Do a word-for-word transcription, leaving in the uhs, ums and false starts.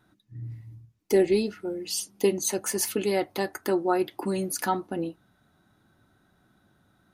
The Reavers then successfully attack the White Queen's company.